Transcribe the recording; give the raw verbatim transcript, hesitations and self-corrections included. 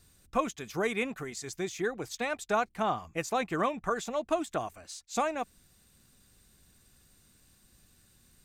Postage rate increases this year with Stamps dot com. It's like your own personal post office. Sign up.